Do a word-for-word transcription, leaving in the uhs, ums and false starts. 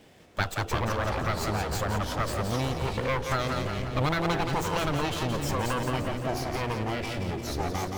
That's what you want to press next. So I'm going to press the knee, put the airplane, and when I make this animation, it's so I'm going to make this animation, it's so